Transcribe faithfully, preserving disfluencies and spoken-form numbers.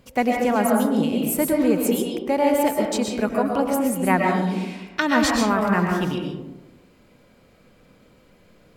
Tady chtěla zmínit sedm věcí, které se učit pro komplexní zdraví a na školách nám chybí.